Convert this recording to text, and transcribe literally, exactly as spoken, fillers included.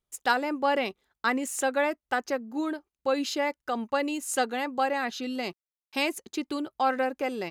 तालें बरें आनी सगळे ताचे गूण पयशे कंपनी सगळें बरें आशिल्लें हेंच चिंतून ऑर्डर केल्लें.